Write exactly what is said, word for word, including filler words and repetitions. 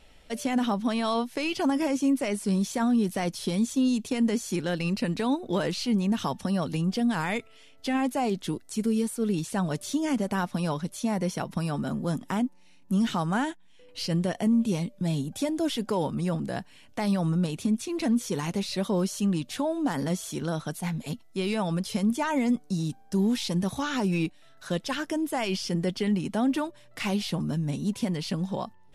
亲爱的好朋友，非常的开心再次与相遇在全新一天的喜乐凌晨中，我是您的好朋友林真儿。真儿在主基督耶稣里向我亲爱的大朋友和亲爱的小朋友们问安，您好吗？神的恩典每天都是够我们用的，但愿我们每天清晨起来的时候心里充满了喜乐和赞美，也愿我们全家人以读神的话语和扎根在神的真理当中开始我们每一天的生活。